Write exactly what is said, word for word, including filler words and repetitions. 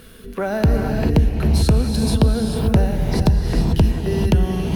Bright consultants work fast, keep it on.